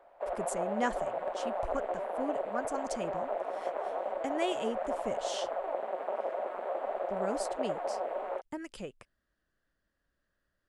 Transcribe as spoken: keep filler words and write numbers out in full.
could say nothing. She put the food at once on the table, and they ate the fish, the roast meat, and the cake.